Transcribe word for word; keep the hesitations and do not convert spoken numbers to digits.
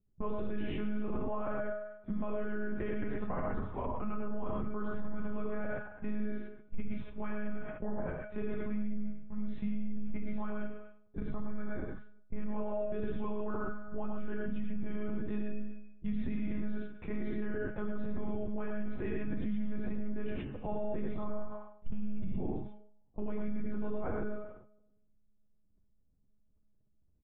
Posted issues of the flag to other database providers as well. Another one, the first thing I'm going to look at is case when format. Typically, when you see case when, it's something like this. And while this will work, one trick you can do is you see in this case here, every single when statement that you use the same condition, all based on t equals. A way you can simplify this